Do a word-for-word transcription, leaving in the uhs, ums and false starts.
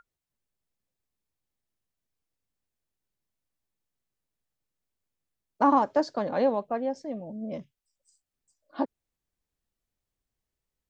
ああ、確かに、あれはわかりやすいもんね。は、